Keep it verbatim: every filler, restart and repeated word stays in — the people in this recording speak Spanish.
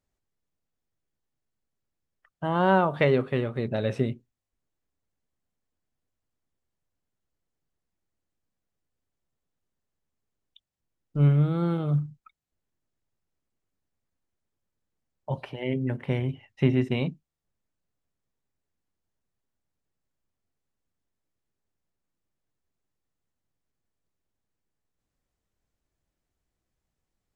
Ah, ok, ok, ok, dale, sí. Mm, ok, ok. Sí, sí, sí.